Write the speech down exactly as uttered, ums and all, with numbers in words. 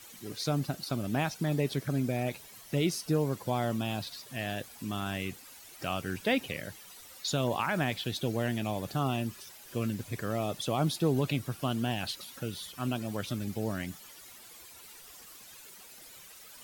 some some of the mask mandates are coming back. They still require masks at my daughter's daycare. So I'm actually still wearing it all the time, going in to pick her up. So I'm still looking for fun masks because I'm not going to wear something boring.